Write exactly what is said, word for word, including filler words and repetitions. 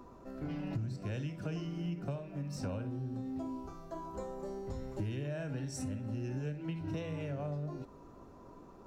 Du skal i krig, kongen Sol. Det er vel sandheden, min kære.